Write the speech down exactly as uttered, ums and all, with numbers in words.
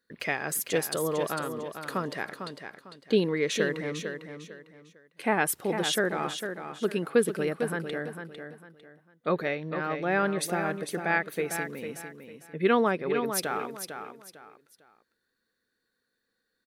Cass, just a little, just um, a little um, contact. contact. Dean reassured Dean him. Reassured him. Cass pulled Cass the shirt pulled off, shirt off, looking quizzically, looking quizzically at the hunter. Okay, now okay, lay on your side, with your back facing me. If you don't like it, we can stop.